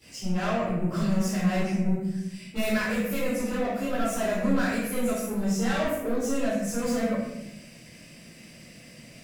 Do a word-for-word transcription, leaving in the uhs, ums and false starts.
Ik zie nou, ik moet gewoon zijn eigen doen. Nee, maar ik vind het natuurlijk helemaal prima dat zij dat doen, maar ik vind dat voor mezelf onzin, dat ik het zo zeg.